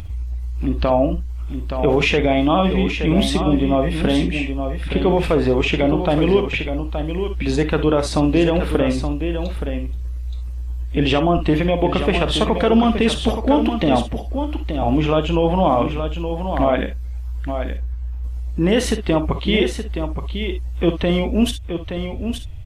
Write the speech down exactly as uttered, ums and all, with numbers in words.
Então, então eu vou chegar em nove, em um segundo e nove frames. O que, que eu vou fazer? Eu vou chegar no time loop, chegar no time loop, dizer que a duração dele é um frame. Ele já manteve a minha boca fechada, só que eu quero manter isso por quanto tempo? Por quanto tempo? Vamos lá de novo no áudio. Olha, olha. Nesse tempo aqui, nesse tempo aqui, eu tenho uns, eu tenho uns